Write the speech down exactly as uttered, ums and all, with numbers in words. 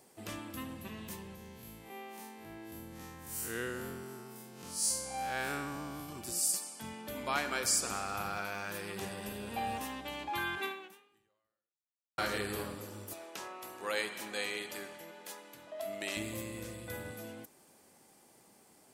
And by my side, brightening me.